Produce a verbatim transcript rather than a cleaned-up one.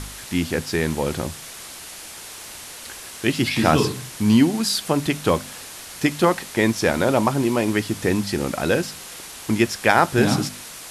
die ich erzählen wollte. Richtig krass. News von TikTok. TikTok kennst du ja, ne? Da machen die immer irgendwelche Tänzchen und alles. Und jetzt gab es, ja. es